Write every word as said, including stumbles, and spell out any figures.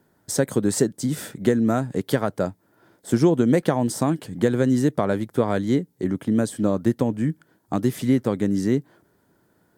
Sacre de Sétif, Guelma et Kherrata. Ce jour de mai quarante-cinq, galvanisé par la victoire alliée et le climat soudain détendu, un défilé est organisé